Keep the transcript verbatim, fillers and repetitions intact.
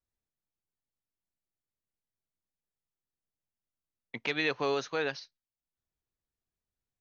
¿En qué videojuegos juegas?